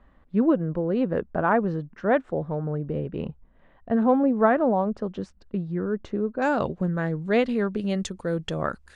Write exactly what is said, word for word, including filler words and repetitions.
You wouldn't believe it, but I was a dreadful homely baby, and homely right along till just a year or two ago, when my red hair began to grow dark.